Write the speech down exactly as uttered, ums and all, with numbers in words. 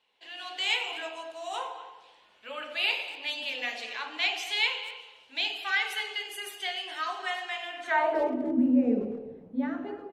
होते हैं उन लोगों को रोड पे नहीं खेलना चाहिए। अब नेक्स्ट है make five sentences telling how well mannered child ought to behave। यहाँ पे